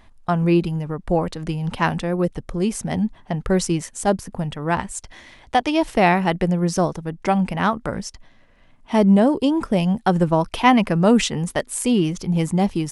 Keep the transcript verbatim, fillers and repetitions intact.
On reading the report of the encounter with the policeman and Percy's subsequent arrest, that the affair had been the result of a drunken outburst, had no inkling of the volcanic emotions that seethed in his nephew's